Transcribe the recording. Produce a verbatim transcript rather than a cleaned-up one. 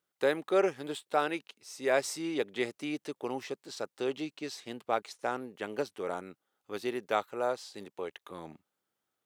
تٔمۍ کٔر ہندوستانٕکۍ سیٲسی یکجہتی تہٕ کنوُہ شیتھ ستتأجی کِس ہند پاکستان جنگس دوران وزیر داخلہ سٕنٛدۍ پٲٹھۍ کٲم۔